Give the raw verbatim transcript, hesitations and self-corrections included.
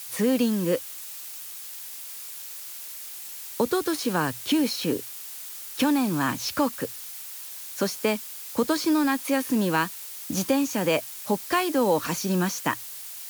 ツーリング。おととしは九州、去年は四国、そして今年の夏休みは自転車で北海道を走りました。